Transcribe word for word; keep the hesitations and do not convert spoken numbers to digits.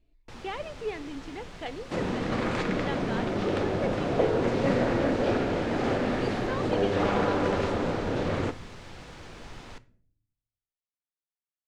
guarantee అందించిన కనీస